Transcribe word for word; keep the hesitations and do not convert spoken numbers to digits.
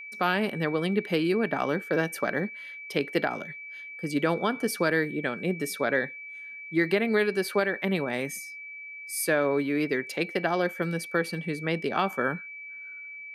by and they're willing to pay you a dollar for that sweater, take the dollar. Because you don't want the sweater, you don't need the sweater. You're getting rid of the sweater anyways. So you either take the dollar from this person who's made the offer,